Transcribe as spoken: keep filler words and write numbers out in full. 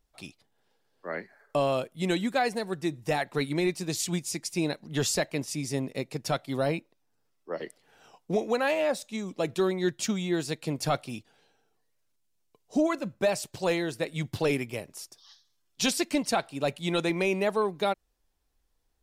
Right. Uh, you know, you guys never did that great. You made it to the Sweet sixteen your second season at Kentucky, right? Right. When I ask you, like, during your two years at Kentucky, who are the best players that you played against? Just at Kentucky. Like, you know, they may never have got